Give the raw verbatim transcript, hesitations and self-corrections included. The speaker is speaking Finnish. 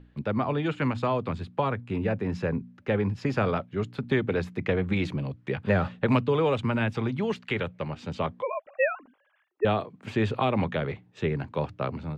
Mä olin just viemässä auton siis parkkiin, jätin sen, kävin sisällä, just tyypillisesti kävin viisi minuuttia. Ja, ja kun mä tulin ulos, mä näin, että se oli just kirjoittamassa sen sakkolapun. Ja siis Armo kävi siinä kohtaa, kun mä sanoin,